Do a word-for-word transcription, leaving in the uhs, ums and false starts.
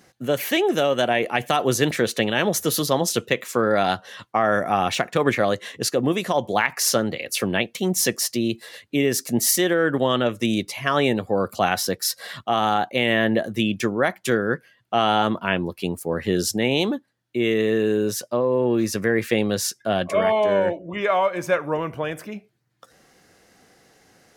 The thing, though, that I, I thought was interesting, and I almost this was almost a pick for uh, our uh, Shocktober, Charlie, is a movie called Black Sunday. It's from nineteen sixty. It is considered one of the Italian horror classics, uh, and the director, um, I'm looking for his name, is oh, he's a very famous uh, director. Oh, we are. Is that Roman Polanski?